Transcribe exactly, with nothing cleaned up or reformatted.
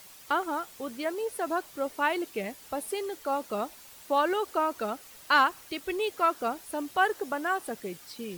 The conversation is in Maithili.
अहाँ उद्यमीसभक प्रोफाइलकेँ पसिन्न कऽ कऽ, फॉलो कऽ कऽ आ टिप्पणी कऽ कऽ सम्पर्क बना सकैत छी।